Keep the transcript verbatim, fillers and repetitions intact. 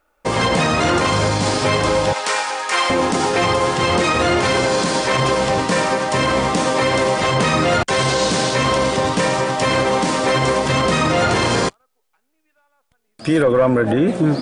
P Raghuram Reddy